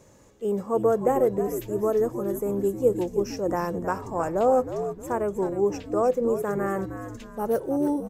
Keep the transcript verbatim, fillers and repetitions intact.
اینها با در دوستی وارد خانه زندگی گوگوش شدند و حالا سر گوگوش داد میزنند و به او